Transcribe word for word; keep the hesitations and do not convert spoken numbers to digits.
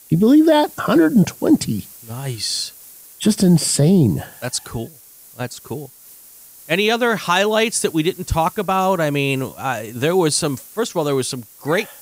You believe that? one hundred twenty. Nice. Just insane. That's cool. That's cool. Any other highlights that we didn't talk about? I mean, uh, there was some, first of all, there was some great